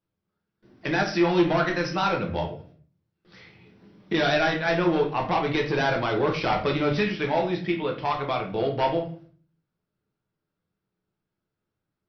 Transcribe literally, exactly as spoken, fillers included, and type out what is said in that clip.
And that's the only market that's not in a bubble. You know, and I, I know we'll, I'll probably get to that in my workshop, but, you know, it's interesting. All these people that talk about a gold bubble,